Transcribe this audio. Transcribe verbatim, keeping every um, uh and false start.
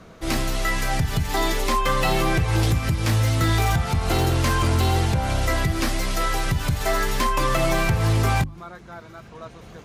हमारा कार है ना थोड़ा सा उसके